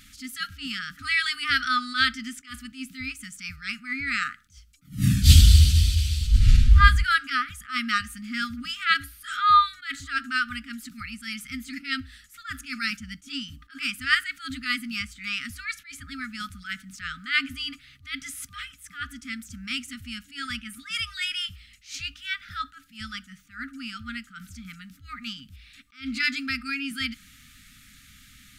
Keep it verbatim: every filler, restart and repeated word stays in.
To Sophia. Clearly we have a lot to discuss with these three, so stay right where you're at. How's it going, guys? I'm Madison Hill. We have so much to talk about when it comes to Kourtney's latest Instagram, so let's get right to the tea. Okay, so as I told you guys in yesterday, a source recently revealed to Life and Style magazine that despite Scott's attempts to make Sophia feel like his leading lady, she can't help but feel like the third wheel when it comes to him and Kourtney. And judging by Kourtney's latest...